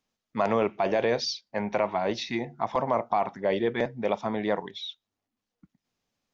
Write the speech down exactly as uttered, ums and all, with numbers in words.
Manuel Pallarès entrava així a formar part gairebé de la família Ruiz.